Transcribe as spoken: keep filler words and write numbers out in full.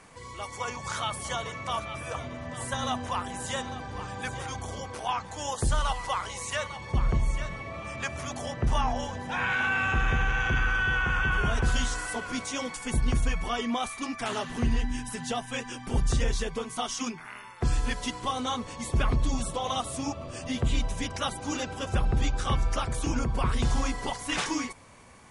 La voyoucratie à l'état pur, c'est à la parisienne. Les plus gros bracos, c'est à la parisienne. Les plus gros barreaux. Pour être riche, sans pitié, on te fait sniffer Brahim Asloum, car la brûlée, c'est déjà fait pour Diège et donne sa choune. Les petites panames, ils se perdent tous dans la soupe. Ils quittent vite la school et préfèrent Big Craft, Klaxou. Le baricot, il porte ses couilles.